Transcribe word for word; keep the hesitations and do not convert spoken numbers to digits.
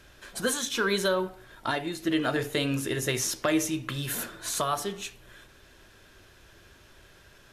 So this is chorizo. I've used it in other things. It is a spicy beef sausage.